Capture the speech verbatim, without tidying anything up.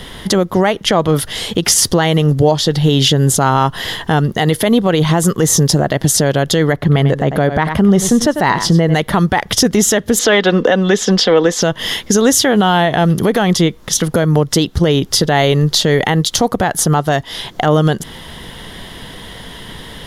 do a great job of explaining what adhesions are. Um, and if anybody hasn't listened to that episode, I do recommend that they, they go, go back, back and listen, listen to, to that, that and then they come back to this episode and, and listen to Alyssa. Because Alyssa and I, um, we're going to sort of go more deeply today into and talk about some other elements.